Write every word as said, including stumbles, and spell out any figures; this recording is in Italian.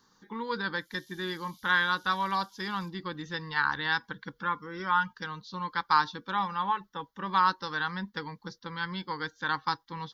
Preclude perché ti devi comprare la tavolozza, io non dico disegnare, eh, perché proprio io anche non sono capace, però una volta ho provato veramente con questo mio amico che si era fatto uno